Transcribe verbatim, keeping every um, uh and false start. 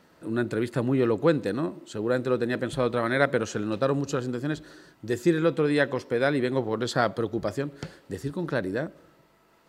Una entrevista muy elocuente, ¿no? Seguramente lo tenía pensado de otra manera, pero se le notaron mucho las intenciones. Decir el otro día Cospedal, y vengo por esa preocupación, decir con claridad